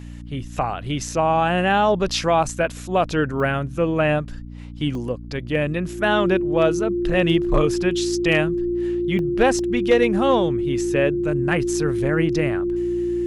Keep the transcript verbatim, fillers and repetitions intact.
He thought he saw an albatross that fluttered round the lamp. He looked again and found it was a penny postage stamp. "You'd best be getting home," he said, "the nights are very damp."